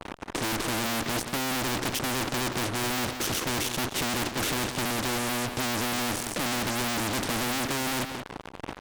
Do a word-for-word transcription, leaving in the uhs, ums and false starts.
przyszłości, czy bezpośrednio na działania związane z energią z wytwarzania